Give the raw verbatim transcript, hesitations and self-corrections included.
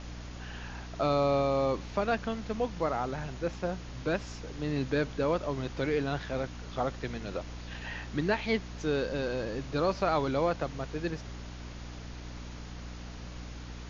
آه فانا كنت مجبر على هندسة، بس من الباب دوت او من الطريق اللي انا خرج خرجت منه ده. من ناحية آه، آه، الدراسة او اللي هو طب ما تدرس